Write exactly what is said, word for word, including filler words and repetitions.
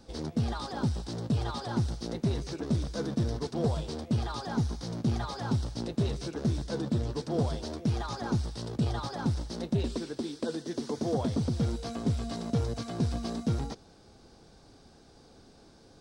Get on up, get on up, and dance to the beat of the digital boy. Get on up, get on up, and dance to the beat of the digital boy. Get on up, get on up, and dance to the beat of the digital boy.